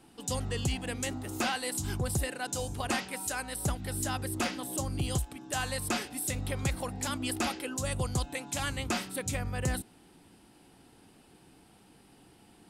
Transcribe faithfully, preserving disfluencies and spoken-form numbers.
donde libremente sales, o encerrado para que sanes, aunque sabes que no son ni hospitales. Dicen que mejor cambies pa' que luego no te encanen. Sé que merezco